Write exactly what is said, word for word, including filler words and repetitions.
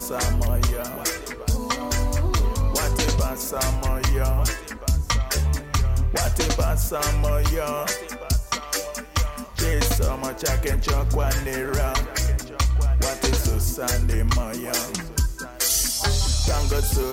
Samaya, what about Samaya? What about Samaya? This summer check and chuck one era. What is so Sunday Maya? Tango so